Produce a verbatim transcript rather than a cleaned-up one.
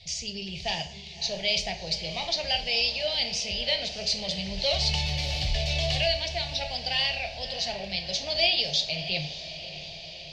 sensibilizar sobre esta cuestión. Vamos a hablar de ello enseguida, en los próximos minutos, pero además te vamos a contar otros argumentos. Uno de ellos, el tiempo.